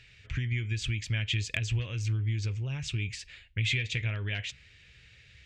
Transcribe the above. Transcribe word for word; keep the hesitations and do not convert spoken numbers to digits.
preview of this week's matches, as well as the reviews of last week's. Make sure you guys check out our reaction.